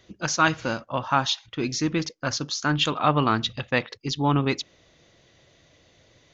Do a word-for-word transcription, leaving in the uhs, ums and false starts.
A cipher or hash to exhibit a substantial avalanche effect is one of its